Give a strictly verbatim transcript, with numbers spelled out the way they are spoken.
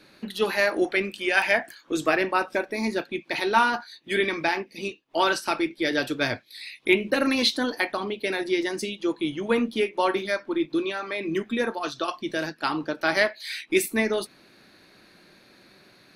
जो है ओपन किया है उस बारे में बात करते हैं, जबकि पहला यूरेनियम बैंक कहीं और स्थापित किया जा चुका है। इंटरनेशनल एटॉमिक एनर्जी एजेंसी जो कि यूएन की एक बॉडी है, पूरी दुनिया में न्यूक्लियर वॉचडॉग की तरह काम करता है। इसने दोस्तों